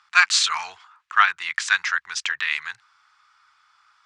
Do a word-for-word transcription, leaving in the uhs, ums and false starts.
"That's so," cried the eccentric Mister Damon.